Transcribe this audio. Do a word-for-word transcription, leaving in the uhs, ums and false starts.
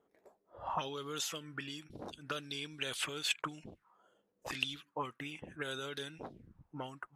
However, some believe the name refers to Slieve Aughty rather than Mount